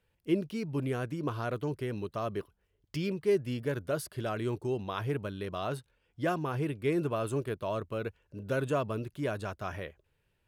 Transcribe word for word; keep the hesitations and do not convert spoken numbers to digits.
ان کی بنیادی مہارتوں کے مطابق ٹیم کے دیگر دس کھلاڑیوں کو ماہر بلے باز یا ماہر گیند بازوں کے طور پر درجہ بند کیا جاتا ہے۔